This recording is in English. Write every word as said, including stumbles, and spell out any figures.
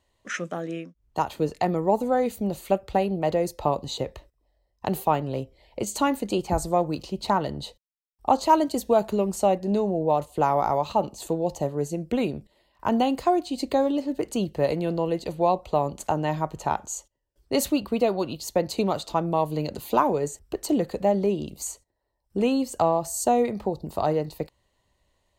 social value. That was Emma Rotherow from the Floodplain Meadows Partnership. And finally, it's time for details of our weekly challenge. Our challenges work alongside the normal Wildflower Hour hunts for whatever is in bloom, and they encourage you to go a little bit deeper in your knowledge of wild plants and their habitats. This week we don't want you to spend too much time marvelling at the flowers, but to look at their leaves. Leaves are so important for identification.